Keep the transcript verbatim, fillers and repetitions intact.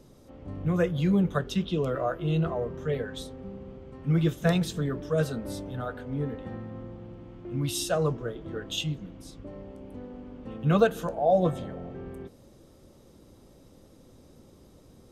Know that you in particular are in our prayers, and we give thanks for your presence in our community, and we celebrate your achievements. And know that for all of you,